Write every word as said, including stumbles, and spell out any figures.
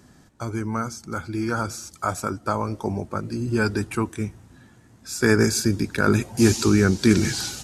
Además, las ligas asaltaban como pandillas de choque sedes sindicales y estudiantiles.